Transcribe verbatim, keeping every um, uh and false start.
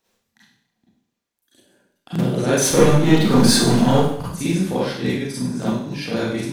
Andererseits fordern wir die Kommission auf, präzise Vorschläge zum gesamten Steuerwesen